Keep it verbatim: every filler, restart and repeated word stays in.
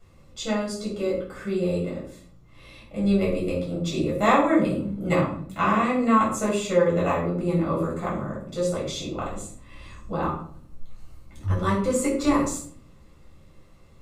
chose to get creative. And you may be thinking, gee, if that were me, no, I'm not so sure that I would be an overcomer just like she was. Well, I'd like to suggest